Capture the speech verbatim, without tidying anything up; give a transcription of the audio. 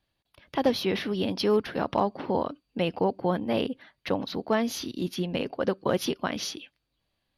他的学术研究主要包括美国国内种族关系以及美国的国际关系。